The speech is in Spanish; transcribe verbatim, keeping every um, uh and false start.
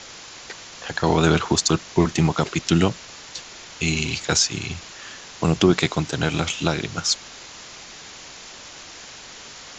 Acabo de ver justo el último capítulo y casi, bueno, tuve que contener las lágrimas.